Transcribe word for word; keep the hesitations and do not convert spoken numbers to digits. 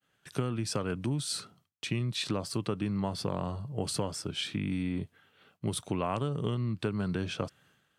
că li s-a redus cinci la sută din masa osoasă și musculară în termen de șase.